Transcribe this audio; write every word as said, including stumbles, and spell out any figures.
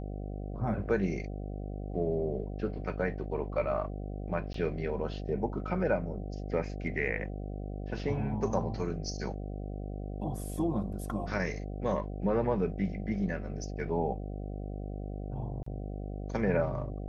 やっはい。ぱり、こう、ちょっと高いところから街を見下ろして、僕カメラも実は好きで、写真とかも撮あるんですよ。あ、あ、そうなんですか。はい。まあ、まだまだビギ、ビギナーなんですけど、あカメラ